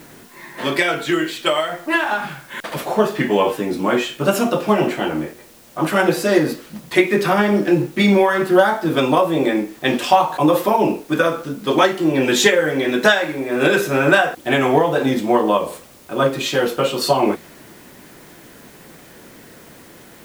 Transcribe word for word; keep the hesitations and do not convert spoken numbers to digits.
Look out, Jewish star. Yeah. Of course people love things, Moish, but that's not the point I'm trying to make. I'm trying to say is take the time and be more interactive and loving and, and talk on the phone without the, the liking and the sharing and the tagging and this and that. And in a world that needs more love, I'd like to share a special song with you.